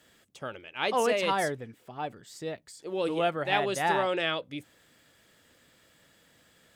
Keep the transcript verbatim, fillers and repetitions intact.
tournament. I'd oh, say it's, it's higher than five or six. Well, Whoever yeah, that had was that. thrown out before.